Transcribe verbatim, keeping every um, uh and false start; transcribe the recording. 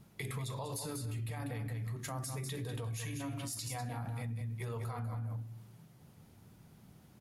It was also Buchanan who translated the Doctrina Christiana in Ilocano.